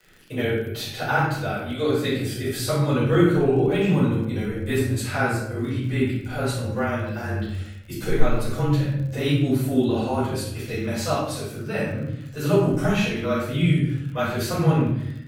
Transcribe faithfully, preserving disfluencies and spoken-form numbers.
you know, to, to add to that, you've got to think if, if someone, a broker or anyone, you know, in business has a really big personal brand and is putting out lots of content, they will fall the hardest if they mess up. So for them, there's a lot more pressure. You know, like for you, Michael, if someone